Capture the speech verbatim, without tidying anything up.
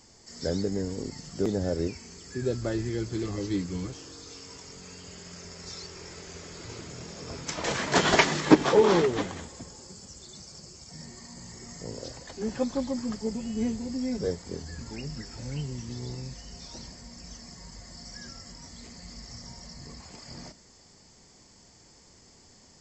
Dan demi dua hari. See that bicycle fellow how he goes. Oh! Come, come, come, come, go to the hill, go to the hill. Go behind you.